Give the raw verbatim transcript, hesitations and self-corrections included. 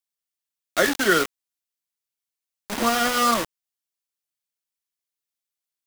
Are you serious? Wow.